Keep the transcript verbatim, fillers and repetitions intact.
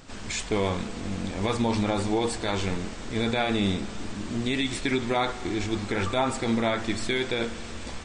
что возможен развод, скажем. Иногда они не регистрируют брак, живут в гражданском браке. Все это